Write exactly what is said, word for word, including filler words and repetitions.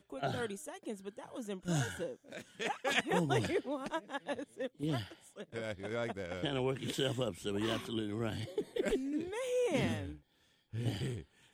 quick thirty seconds, but that was impressive. That really oh was impressive. Yeah, yeah, you like that. Huh? Kind of work yourself up, so you're absolutely right. Man.